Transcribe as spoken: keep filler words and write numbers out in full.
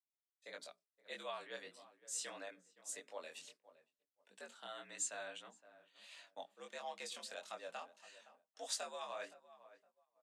C'est comme ça. Édouard lui avait dit, si on aime, c'est pour la vie. Peut-être un message, non? Bon, l'opéra en question, c'est la Traviata. Pour savoir... Euh,